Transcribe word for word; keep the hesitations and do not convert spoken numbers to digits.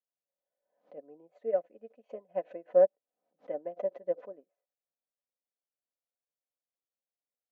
The Ministry of Education have referred the matter to the police.